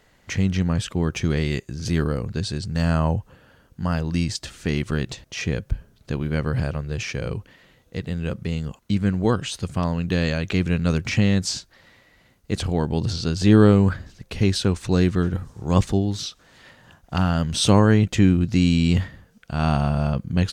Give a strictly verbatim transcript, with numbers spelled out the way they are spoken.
changing my score to a zero. This is now my least favorite chip that we've ever had on this show. It ended up being even worse the following day. I gave it another chance. It's horrible. This is a zero. The queso-flavored Ruffles. I'm sorry to the uh, Mexican